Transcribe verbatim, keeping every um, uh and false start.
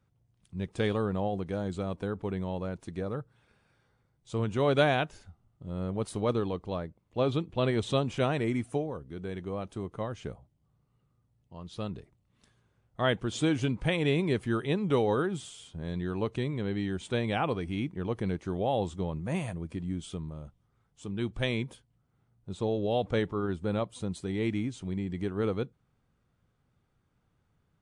Nick Taylor and all the guys out there putting all that together. So enjoy that. Uh, what's the weather look like? Pleasant, plenty of sunshine, eighty-four. Good day to go out to a car show on Sunday. All right, Precision Painting. If you're indoors and you're looking, maybe you're staying out of the heat, you're looking at your walls going, man, we could use some uh, some new paint. This old wallpaper has been up since the eighties. We need to get rid of it.